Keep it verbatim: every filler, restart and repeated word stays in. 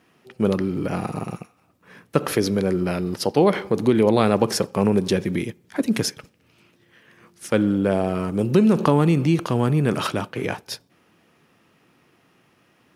من تقفز من السطوح وتقول لي والله أنا بكسر قانون الجاذبية، حتنكسر. فمن ضمن القوانين دي قوانين الأخلاقيات.